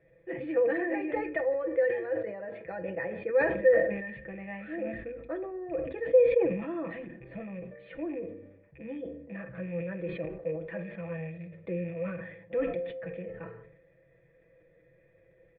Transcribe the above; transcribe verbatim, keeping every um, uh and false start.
紹介したいと思っております。よろしくお願いします。よろしくお願いします。はい、あの池田先生は、はい、その小児になあの何でしょうこう携わるというのはどういったきっかけが